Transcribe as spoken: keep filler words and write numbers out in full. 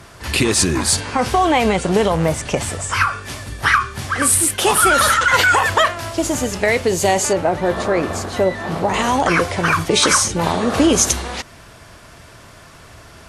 Kisses. Her full name is Little Miss Kisses. This is Kisses. Kisses is very possessive of her treats. She'll growl and become a vicious, snarling beast.